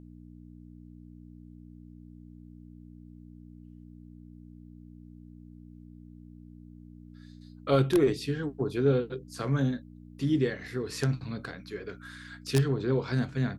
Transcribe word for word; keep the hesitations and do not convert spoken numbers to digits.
呃，对，其实我觉得咱们第一点是有相同的感觉的。其实我觉得我还想分享